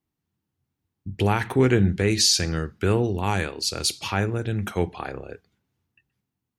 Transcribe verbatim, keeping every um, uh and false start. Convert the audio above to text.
Blackwood and bass singer Bill Lyles as pilot and co-pilot.